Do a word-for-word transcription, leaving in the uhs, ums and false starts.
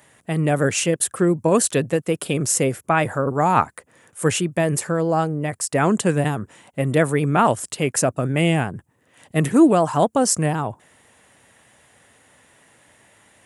And never ship's crew boasted that they came safe by her rock, for she bends her long necks down to them, and every mouth takes up a man. And who will help us now?